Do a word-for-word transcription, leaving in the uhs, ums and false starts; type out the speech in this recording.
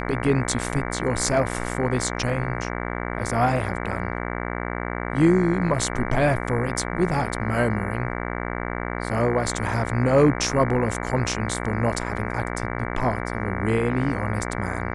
begin to fit yourself for this change, as I have done. You must prepare for it without murmuring, so as to have no trouble of conscience for not having acted the part of a really honest man.